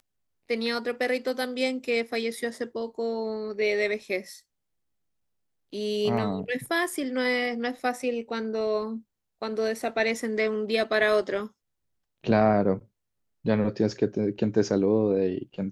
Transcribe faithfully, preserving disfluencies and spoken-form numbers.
tenía otro perrito también que falleció hace poco de, de vejez. Y no, no Ah, es fácil, no es, no es fácil cuando, cuando desaparecen de un día para otro. claro, ya no tienes que te- quien te salude y quien